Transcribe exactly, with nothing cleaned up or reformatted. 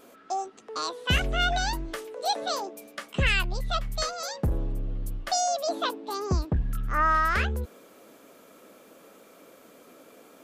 एक ऐसा फल है जिसे खा भी सकते हैं, पी भी सकते हैं और